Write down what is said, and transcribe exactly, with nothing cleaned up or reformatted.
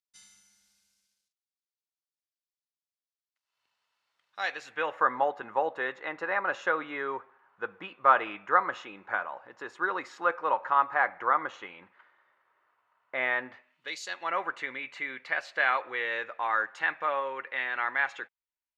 Hi, this is Bill from Molten Voltage, and today I'm going to show you the Beat Buddy drum machine pedal. It's this really slick little compact drum machine, and they sent one over to me to test out with our tempoed and our master